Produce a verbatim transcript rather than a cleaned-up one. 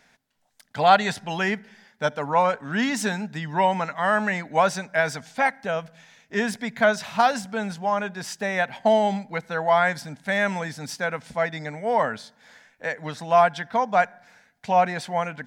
Claudius believed that the ro- reason the Roman army wasn't as effective is because husbands wanted to stay at home with their wives and families instead of fighting in wars. It was logical, but Claudius wanted to